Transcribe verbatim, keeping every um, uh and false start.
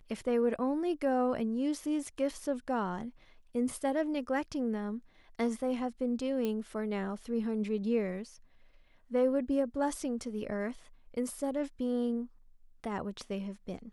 If they would only go and use these gifts of God instead of neglecting them, as they have been doing for now three hundred years, they would be a blessing to the earth instead of being that which they have been.